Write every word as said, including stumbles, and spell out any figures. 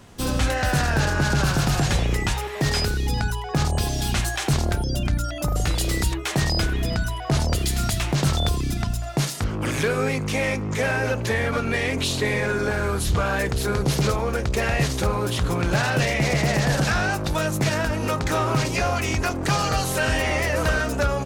때문에 넥실로 스파이트 노는 가에 도시콜라레